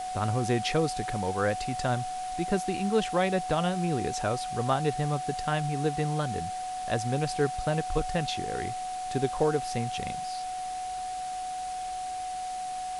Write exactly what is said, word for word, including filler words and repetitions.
Don Jose chose to come over at tea time because the English rite at Donna Emilia's house reminded him of the time he lived in London as minister plenipotentiary to the court of Saint James.